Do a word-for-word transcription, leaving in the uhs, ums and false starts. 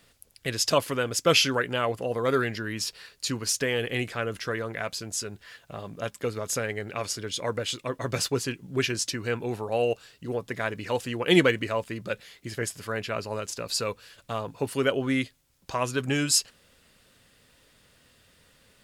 it is tough for them, especially right now with all their other injuries, to withstand any kind of Trae Young absence. And um, that goes without saying. And obviously, there's our best our, our best wishes to him overall. You want the guy to be healthy. You want anybody to be healthy, but he's faced the franchise, all that stuff. So um, hopefully that will be positive news.